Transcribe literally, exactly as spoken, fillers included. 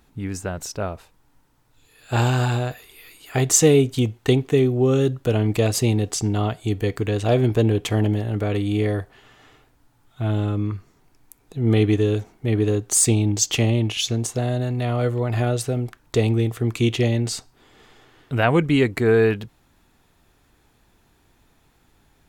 use that stuff? Uh, I'd say you'd think they would, but I'm guessing it's not ubiquitous. I haven't been to a tournament in about a year. Um, maybe the maybe the scene's changed since then, and now everyone has them dangling from keychains. That would be a good